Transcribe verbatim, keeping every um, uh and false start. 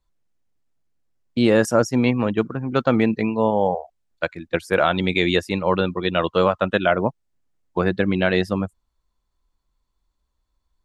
Y es así mismo. Yo, por ejemplo, también tengo, o sea, que el tercer anime que vi así en orden, porque Naruto es bastante largo. Después de terminar eso, me